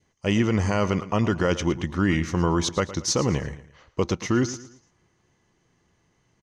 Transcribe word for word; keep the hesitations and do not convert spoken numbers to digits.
I even have an undergraduate degree from a respected seminary. But the truth